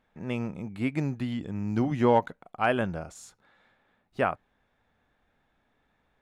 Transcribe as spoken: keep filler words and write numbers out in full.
gegen die New York Islanders. Ja,